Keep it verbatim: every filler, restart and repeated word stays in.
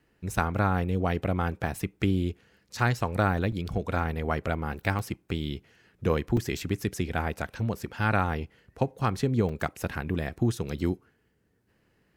หญิงสามรายในวัยประมาณแปดสิบปีชายสองรายและหญิงหกรายในวัยประมาณเก้าสิบปีโดยผู้เสียชีวิตสิบสี่รายจากทั้งหมดสิบห้ารายพบความเชื่อมโยงกับสถานดูแลผู้สูงอายุ